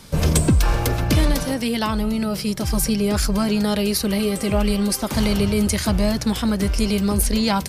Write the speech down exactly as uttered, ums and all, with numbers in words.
هذه العناوين. وفي تفاصيل أخبارنا، رئيس الهيئة العليا المستقلة للانتخابات محمد التليلي المنصري